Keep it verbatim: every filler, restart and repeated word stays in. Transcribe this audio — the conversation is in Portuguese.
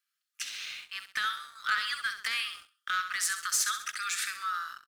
Então, ainda tem a apresentação, porque hoje foi uma,